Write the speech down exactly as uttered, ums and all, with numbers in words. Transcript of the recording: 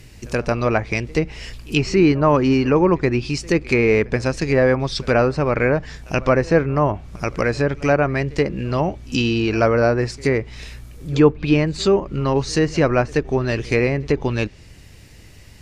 tratando a la gente. Y sí, no, y luego lo que dijiste que pensaste que ya habíamos superado esa barrera, al parecer no, al parecer claramente no, y la verdad es que yo pienso, no sé si hablaste con el gerente, con el